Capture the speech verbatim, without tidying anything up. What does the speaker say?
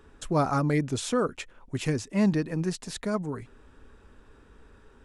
That's why I made the search, which has ended in this discovery.